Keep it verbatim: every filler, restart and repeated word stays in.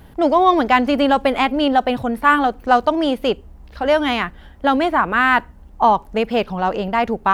หนูก็งงเหมือนกันจริงๆเราเป็นแอดมินเราเป็นคนสร้างเราเราต้องมีสิทธิ์เขาเรียกไงอ่ะเราไม่สามารถออกในเพจของเราเองได้ถูกปะ